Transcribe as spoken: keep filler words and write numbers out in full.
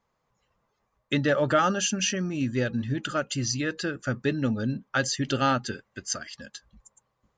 In der organischen Chemie werden hydratisierte Verbindungen als Hydrate bezeichnet.